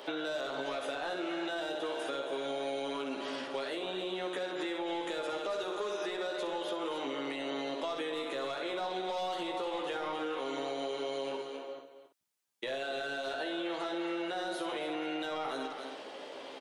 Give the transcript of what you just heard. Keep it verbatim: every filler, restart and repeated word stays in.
الله فأنى تؤفكون وإن يكذبوك فقد كذبت رسل من قبلك وإلى الله ترجع الأمور يا